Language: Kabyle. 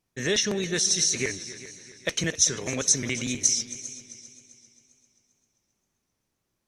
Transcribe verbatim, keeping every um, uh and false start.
D acu i d as-tt-isgen akken ad tebɣu ad temlil yid-s?